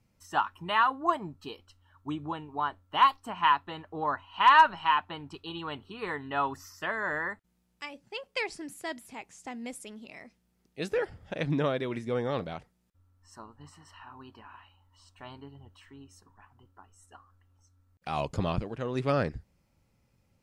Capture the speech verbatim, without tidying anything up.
suck, now wouldn't it? We wouldn't want that to happen or have happened to anyone here, no sir. I think there's some subtext I'm missing here. Is there? I have no idea what he's going on about. So this is how we die, stranded in a tree surrounded by zombies. Oh, come on, we're totally fine.